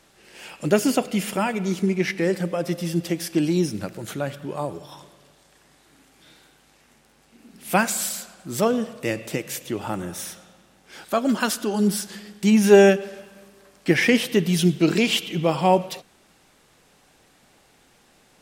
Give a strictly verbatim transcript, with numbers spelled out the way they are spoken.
Und das ist auch die Frage, die ich mir gestellt habe, als ich diesen Text gelesen habe, und vielleicht du auch. Was soll der Text, Johannes? Warum hast du uns diese Geschichte, diesen Bericht überhaupt